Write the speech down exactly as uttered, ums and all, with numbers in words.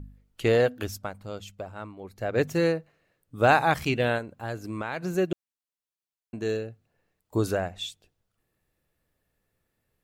که قسمتاش به هم مرتبطه و اخیراً از مرز دو گذشت.